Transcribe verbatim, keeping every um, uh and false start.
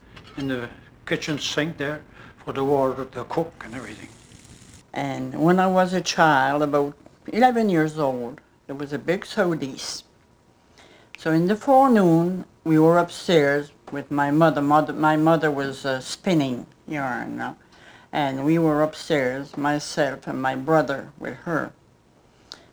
in the kitchen sink there for the water to cook and everything. And when I was a child, about eleven years old, there was a big southeast. So in the forenoon, we were upstairs with my mother. mother my mother was uh, spinning yarn, uh, and we were upstairs, myself and my brother with her.